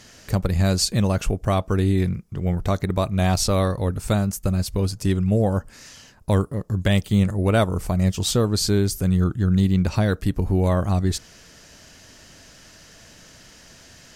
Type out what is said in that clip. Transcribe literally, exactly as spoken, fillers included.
company has intellectual property, and when we're talking about NASA or, or defense, then I suppose it's even more, or, or, or banking or whatever, financial services, then you're you're needing to hire people who are obviously